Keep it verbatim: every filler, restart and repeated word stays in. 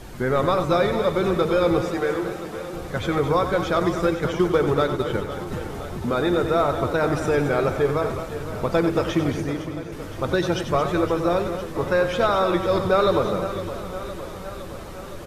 במאמר זין רבנו מדבר על נושאים אלו, כאשר מבואר כאן שעם ישראל קשור באמונה הקדושה. מעניין לדעת מתי עם ישראל מעל הטבע, מתי מתרחשים ניסים, מתי יש השפעה של המזל, מתי אפשר להתעלות מעל המזל.